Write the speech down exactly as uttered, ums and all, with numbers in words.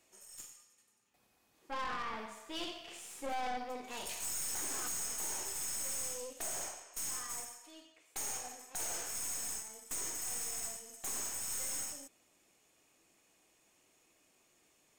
five, six, seven, eight. Five, six, seven, eight.